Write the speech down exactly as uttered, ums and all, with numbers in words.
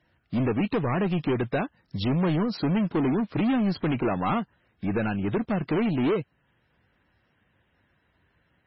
இந்த வீட்டை வாடகைக்கு எடுத்தா ஜிம்மையும் ஸ்விம்மிங் பூலையும் ஃப்ரீயா யூஸ் பண்ணிக்கலாமா? இதை நான் எதிர்பார்க்கவே இல்லையே.